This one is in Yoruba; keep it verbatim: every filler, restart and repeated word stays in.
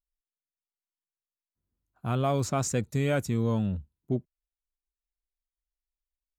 Aláùsá secretariat rọrùn púpọ̀.